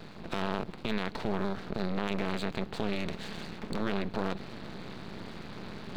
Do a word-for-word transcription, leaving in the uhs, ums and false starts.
uh, in that quarter. And nine guys, I think, played, really brought